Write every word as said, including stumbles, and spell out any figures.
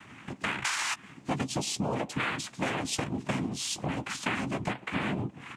But it's a small task, for some things like finding the power